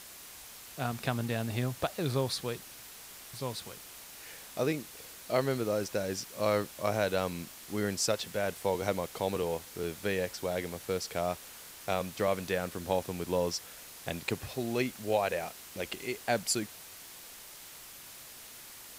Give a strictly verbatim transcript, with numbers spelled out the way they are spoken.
um, coming down the hill. But it was all sweet. It was all sweet. I think I remember those days. I I had um we were in such a bad fog. I had my Commodore, the V X wagon, my first car, um, driving down from Hawthorn with Loz, and complete whiteout, like it, absolute